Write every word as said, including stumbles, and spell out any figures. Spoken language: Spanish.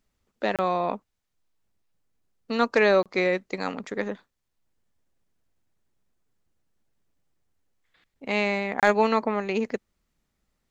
pero no creo que tenga mucho que hacer. Eh, alguno, como le dije, que